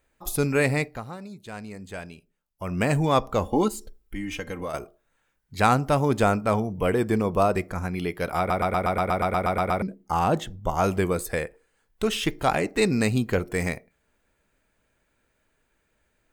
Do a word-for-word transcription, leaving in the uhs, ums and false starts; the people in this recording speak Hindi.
आप सुन रहे हैं कहानी जानी अनजानी और मैं हूं आपका होस्ट पीयूष अग्रवाल। जानता हूं जानता हूं बड़े दिनों बाद एक कहानी लेकर आ रहा। आज बाल दिवस है तो शिकायतें नहीं करते हैं।